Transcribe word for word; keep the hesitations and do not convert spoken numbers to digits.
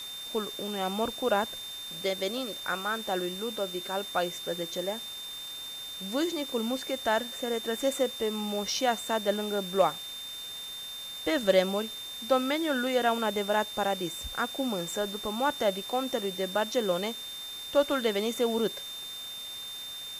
unui amor curat, devenind amant al lui Ludovic al paisprezecelea, vâșnicul muschetar se retrăsese pe moșia sa de lângă Blois. Pe vremuri, domeniul lui era un adevărat paradis. Acum însă, după moartea vicontelui de Bargelone, totul devenise urât.